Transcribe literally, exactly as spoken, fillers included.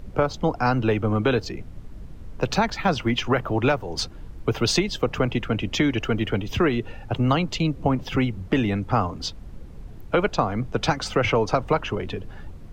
personal and labour mobility. The tax has reached record levels, with receipts for twenty twenty-two to twenty twenty-three at nineteen point three billion pounds. Over time, the tax thresholds have fluctuated,